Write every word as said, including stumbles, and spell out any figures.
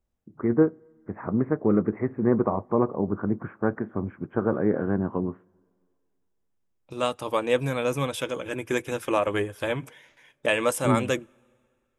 وكده بتحمسك، ولا بتحس ان هي بتعطلك او بتخليك مش مركز فمش بتشغل اي اغاني خالص؟ لا طبعا يا ابني، انا لازم أنا اشغل اغاني كده كده في العربيه، فاهم؟ يعني مثلا امم. عندك